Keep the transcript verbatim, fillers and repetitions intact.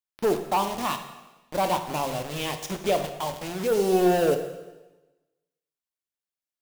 ถูกต้องค่ะระดับเราแล้วเนี่ยชุดเดียวมันเอาไปอยู่